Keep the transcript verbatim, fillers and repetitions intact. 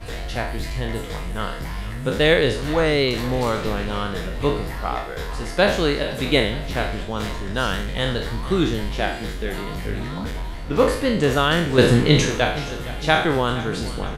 chapters ten to twenty-nine. But there is way more going on in the book of Proverbs, especially at the beginning, chapters one through nine, and the conclusion, chapters thirty and thirty-one. The book's been designed with an introduction, chapter one, verses one